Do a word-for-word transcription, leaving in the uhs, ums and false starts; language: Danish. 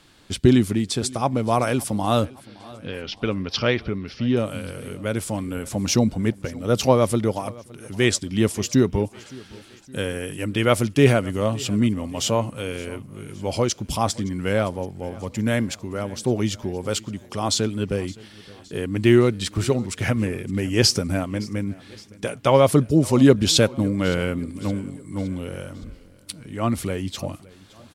spille, fordi til at starte med var der alt for meget. Øh, spiller man med tre, spiller man med fire, øh, hvad er det for en øh, formation på midtbanen? Og der tror jeg i hvert fald, det er ret væsentligt lige at få styr på. Øh, jamen det er i hvert fald det her, vi gør som minimum, og så øh, hvor høj skulle preslinjen være, hvor, hvor, hvor dynamisk skulle være, hvor stor risiko, og hvad skulle de kunne klare selv ned bag i. Øh, men det er jo en diskussion, du skal have med, med Jes, her, men, men der, der var i hvert fald brug for lige at blive sat nogle, øh, nogle, nogle øh, hjørneflag i, tror jeg.